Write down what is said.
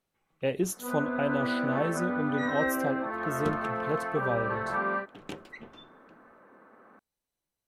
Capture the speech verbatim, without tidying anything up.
Er ist von einer Schneise um den Ortsteil abgesehen komplett bewaldet.